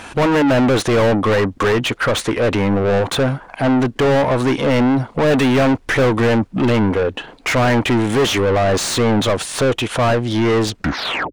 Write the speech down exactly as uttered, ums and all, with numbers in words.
One remembers the old grey bridge across the eddying water, and the door of the inn where the young pilgrim lingered, trying to visualize scenes of thirty-five years before.